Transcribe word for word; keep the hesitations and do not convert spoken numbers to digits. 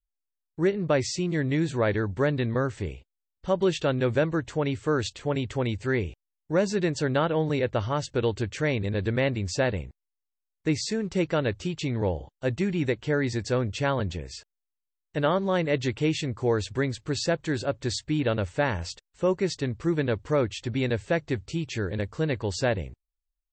Written by senior newswriter Brendan Murphy. Published on November twenty-first, twenty twenty-three. Residents are not only at the hospital to train in a demanding setting. They soon take on a teaching role, a duty that carries its own challenges. An online education course brings preceptors up to speed on a fast, focused and proven approach to be an effective teacher in a clinical setting.